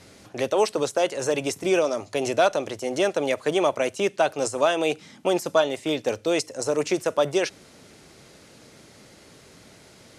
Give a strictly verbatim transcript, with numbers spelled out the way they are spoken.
Для того, чтобы стать зарегистрированным кандидатом, претендентом, необходимо пройти так называемый муниципальный фильтр, то есть заручиться поддержкой